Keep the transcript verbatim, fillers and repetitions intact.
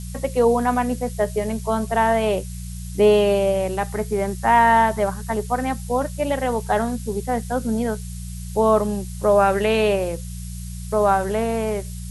que hubo una manifestación en contra de, de la presidenta de Baja California porque le revocaron su visa de Estados Unidos por probable, probable